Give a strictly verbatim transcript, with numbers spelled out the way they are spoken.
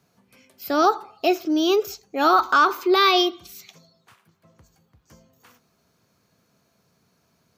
So it means row of lights.